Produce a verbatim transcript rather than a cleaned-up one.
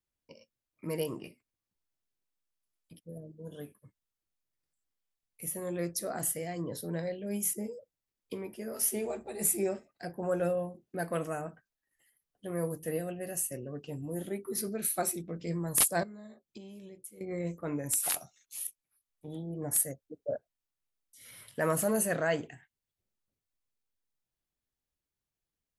eh, merengue. Y queda muy rico. Ese no lo he hecho hace años. Una vez lo hice y me quedó así igual parecido a como lo me acordaba. Pero me gustaría volver a hacerlo porque es muy rico y súper fácil porque es manzana y leche condensada. Y no sé, la manzana se raya.